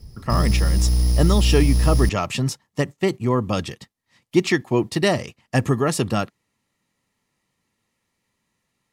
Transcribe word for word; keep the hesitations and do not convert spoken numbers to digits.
for car insurance, and they'll show you coverage options that fit your budget. Get your quote today at Progressive dot com.